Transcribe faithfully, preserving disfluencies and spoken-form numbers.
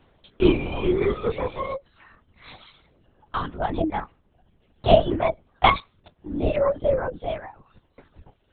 I'm running now. Game at best zero zero zero.